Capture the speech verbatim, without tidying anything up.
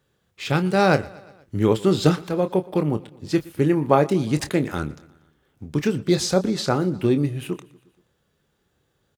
شاندار! مےٚ اوس نہٕ زانٛہہ توقع کوٚرمت ز فلم واتہ یتھ کٔنۍ اند۔ بہٕ چھس بے صبری سان دویمہ حصک